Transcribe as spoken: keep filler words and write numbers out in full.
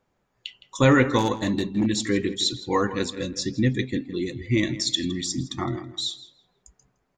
Clerical and administrative support has been significantly enhanced in recent times.